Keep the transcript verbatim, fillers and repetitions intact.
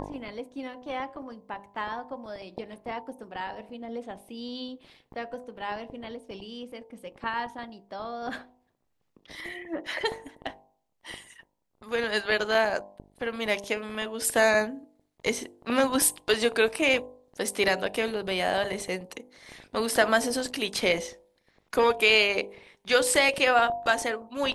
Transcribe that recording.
finales que uno queda como impactado, como de yo no estoy acostumbrada a ver finales así, estoy acostumbrada a ver finales felices, que se casan y todo. Bueno, es verdad, pero mira que a mí me gustan, es, me gusta, pues yo creo que, pues tirando a que los veía de adolescente, me gustan más esos clichés, como que yo sé que va, va a ser muy